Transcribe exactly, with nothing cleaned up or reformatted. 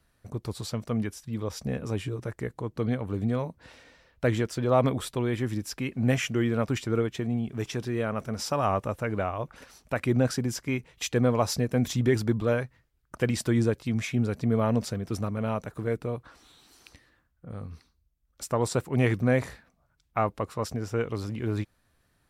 Jako to, co jsem v tom dětství vlastně zažil, tak jako to mě ovlivnilo. Takže co děláme u stolu je, že vždycky, než dojde na tu štědrovečerní večeři a na ten salát a tak dál, tak jednak si vždycky čteme vlastně ten příběh z Bible, který stojí za tím vším, za těmi Vánocemi. To znamená takové to, stalo se v oněch dnech a pak vlastně se rozhodí.